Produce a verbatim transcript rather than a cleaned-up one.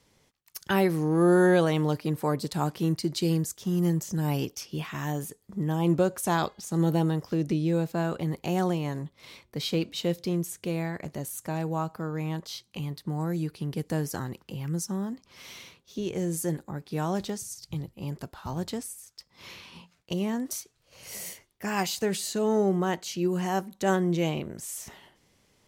I really am looking forward to talking to James Keenan tonight. He has nine books out. Some of them include The U F O and Alien, The Shape-Shifting Scare at the Skywalker Ranch, and more. You can get those on Amazon. He is an archaeologist and an anthropologist. And, gosh, there's so much you have done, James.